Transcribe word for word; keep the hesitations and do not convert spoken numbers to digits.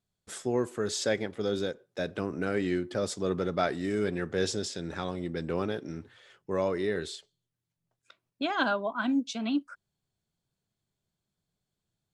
floor for a second for those that that don't know you. Tell us a little bit about you and your business and how long you've been doing it, and we're all ears. Yeah, well, I'm Jenny